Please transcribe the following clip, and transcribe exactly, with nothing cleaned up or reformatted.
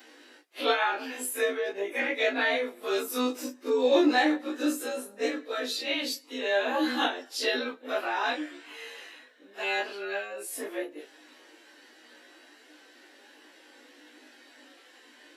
Clar se vede, cred că n-ai văzut tu, n-ai putut să-ți depășești acel prag, dar se vede.